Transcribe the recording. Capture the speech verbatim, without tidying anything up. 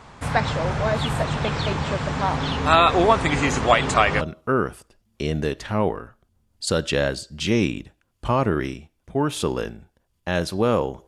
Special? Why is he such a big feature of the park? Uh, well, one thing is he's a white tiger. Unearthed in the tower, such as jade, pottery, porcelain, as well